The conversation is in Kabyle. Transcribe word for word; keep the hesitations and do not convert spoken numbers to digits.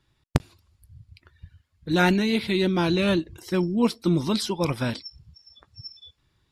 Laɛnaya-k, ay Ameɛlal, tawwurt temḍel s uɣerbal.